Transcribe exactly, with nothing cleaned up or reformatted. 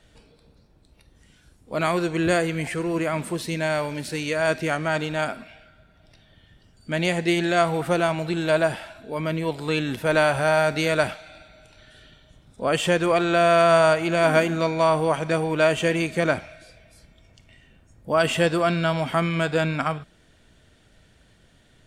ونعوذ بالله من شرور أنفسنا ومن سيئات أعمالنا، من يهده الله فلا مضل له ومن يضلل فلا هادي له، وأشهد أن لا إله إلا الله وحده لا شريك له، وأشهد أن محمدًا عبده